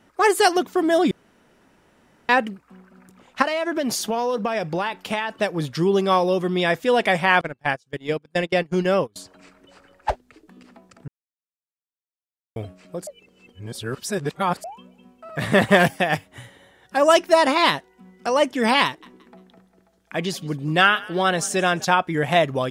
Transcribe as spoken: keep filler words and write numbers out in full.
Why does that look familiar? Had, had I ever been swallowed by a black cat that was drooling all over me? I feel like I have in a past video, but then again, who knows? What's I like that hat. I like your hat. I just would not want to sit on top of your head while